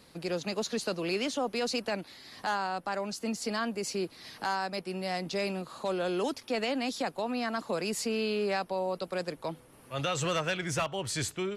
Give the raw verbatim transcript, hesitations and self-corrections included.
Ο κύριος Νίκος Χριστοδουλίδης, ο οποίος ήταν α, παρόν στην συνάντηση α, με την Jane Hall-Lute και δεν έχει ακόμη αναχωρήσει από το Προεδρικό. Φαντάζομαι θα θέλει τις απόψεις του.